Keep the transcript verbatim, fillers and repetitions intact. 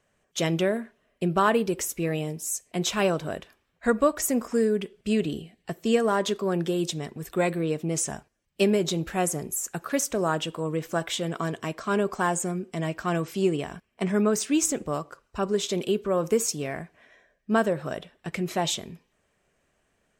gender, embodied experience, and childhood. Her books include Beauty, a theological engagement with Gregory of Nyssa, Image and Presence, a Christological reflection on iconoclasm and iconophilia, and her most recent book, published in April of this year, Motherhood, a Confession.